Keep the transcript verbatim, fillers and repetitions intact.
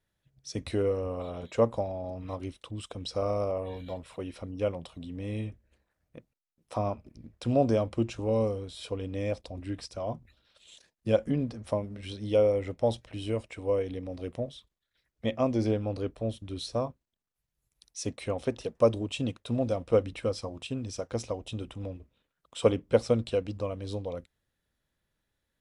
C'est que, euh, tu vois, quand on arrive tous comme ça, euh, dans le foyer familial, entre guillemets, enfin, tout le monde est un peu, tu vois, euh, sur les nerfs, tendu, et cetera. Il y a une, enfin, je- il y a, je pense, plusieurs, tu vois, éléments de réponse. Mais un des éléments de réponse de ça, c'est qu'en fait, il n'y a pas de routine et que tout le monde est un peu habitué à sa routine et ça casse la routine de tout le monde. Que ce soit les personnes qui habitent dans la maison dans la